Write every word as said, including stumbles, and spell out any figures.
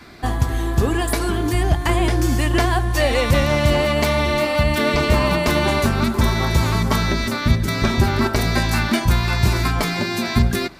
ورسول من عند ربي